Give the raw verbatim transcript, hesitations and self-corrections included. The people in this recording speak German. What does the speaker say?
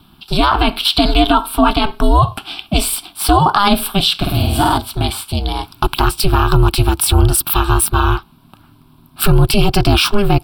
Ja, stell dir doch vor, der Bub ist so eifrig gewesen als Messdiener. Ob das die wahre Motivation des Pfarrers war? Für Mutti hätte der Schulweg